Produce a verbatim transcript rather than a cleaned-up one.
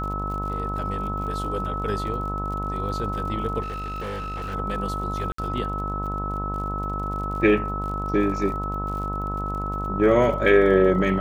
eh, también le suben al precio. Digo, es entendible porque te pueden poner menos funciones al día. Sí, sí, sí. Yo eh, me